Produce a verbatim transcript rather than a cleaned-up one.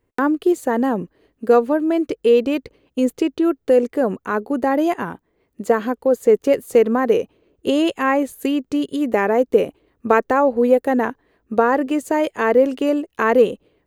ᱟᱢ ᱠᱤ ᱥᱟᱱᱟᱢ ᱜᱚᱣᱚᱨᱢᱮᱱᱴᱼᱮᱰᱮᱰ ᱤᱱᱥᱴᱤᱴᱤᱭᱩᱴ ᱛᱟᱹᱞᱠᱟᱹᱢ ᱟᱹᱜᱩ ᱫᱟᱲᱮᱭᱟᱜᱼᱟ ᱡᱟᱦᱟᱸᱠᱚ ᱥᱮᱪᱮᱫ ᱥᱮᱨᱢᱟᱨᱮ ᱮ ᱟᱭ ᱥᱤ ᱴᱤ ᱤ ᱫᱟᱨᱟᱭᱛᱮ ᱵᱟᱛᱟᱣ ᱦᱩᱭ ᱟᱠᱟᱱᱟ ᱵᱟᱨᱜᱮᱥᱟᱭ ᱟᱨᱮᱜᱮᱞ ᱟᱨᱮ